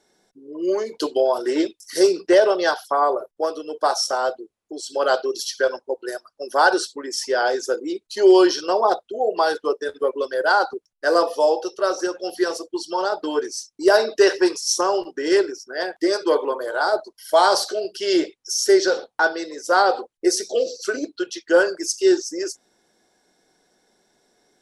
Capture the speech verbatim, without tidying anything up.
Muito bom, Ale. Reitero a minha fala, quando no passado os moradores tiveram um problema com vários policiais ali, que hoje não atuam mais dentro do aglomerado, ela volta a trazer a confiança para os moradores. E a intervenção deles, né, dentro do aglomerado faz com que seja amenizado esse conflito de gangues que existe.